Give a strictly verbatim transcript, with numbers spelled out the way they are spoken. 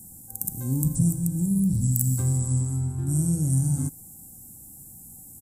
upang muli maya